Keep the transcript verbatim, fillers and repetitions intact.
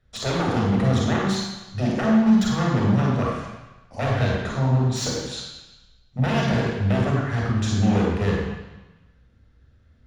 Some because once, the only time in my life I had common sense. May that never happen to me again.